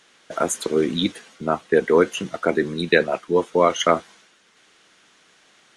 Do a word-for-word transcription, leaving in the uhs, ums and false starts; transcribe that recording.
Der Asteroid nach der Deutschen Akademie der Naturforscher